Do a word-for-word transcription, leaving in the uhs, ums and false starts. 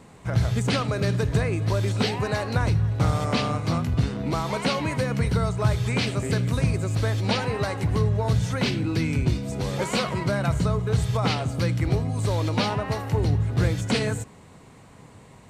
He's coming in the day, but he's leaving at night. Uh-huh. Mama told me there'd be girls like these. I said please, and spent money like he grew on tree leaves. It's something that I so despise. Faking moves on the mind of a fool brings tears.